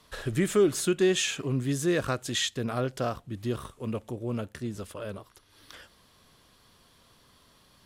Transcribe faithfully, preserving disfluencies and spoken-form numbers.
Wie fühlst du dich und wie sehr hat sich der Alltag bei dir unter Corona-Krise verändert?